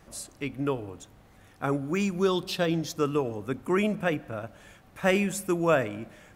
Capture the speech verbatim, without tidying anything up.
ignored. And we will change the law. The Green Paper paves the way